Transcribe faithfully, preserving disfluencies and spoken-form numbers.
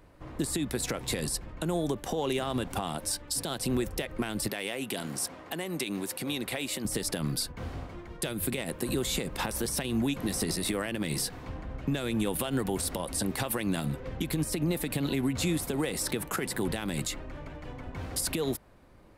The superstructures and all the poorly armoured parts, starting with deck-mounted A A guns and ending with communication systems. Don't forget that your ship has the same weaknesses as your enemies. Knowing your vulnerable spots and covering them, you can significantly reduce the risk of critical damage. Skill